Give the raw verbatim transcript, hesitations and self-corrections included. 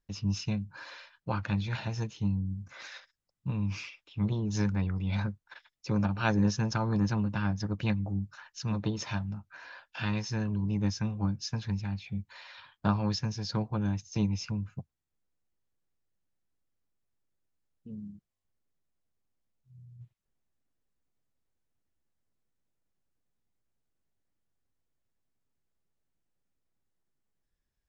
爱情线，哇，感觉还是挺，嗯，挺励志的，有点。就哪怕人生遭遇了这么大的这个变故，这么悲惨了，还是努力的生活生存下去，然后甚至收获了自己的幸福。嗯。